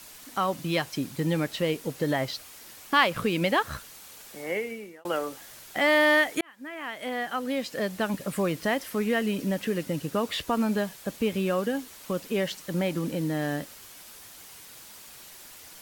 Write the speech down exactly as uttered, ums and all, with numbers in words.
Al Biati, de nummer twee op de lijst. Hi, goedemiddag. Hey, hallo. Uh, ja, nou ja, uh, allereerst uh, dank voor je tijd. Voor jullie natuurlijk denk ik ook spannende uh, periode. Voor het eerst uh, meedoen in... Uh,